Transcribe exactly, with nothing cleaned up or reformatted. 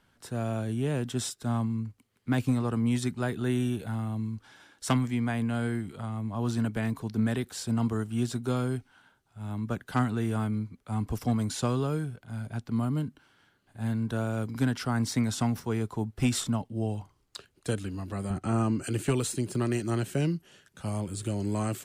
Uh, yeah, just um, making a lot of music lately. Um, some of you may know um, I was in a band called The Medics a number of years ago, um, but currently I'm um, performing solo uh, at the moment, and uh, I'm going to try and sing a song for you called Peace Not War. Deadly, my brother. Um, and if you're listening to ninety-eight point nine F M, Carl is going live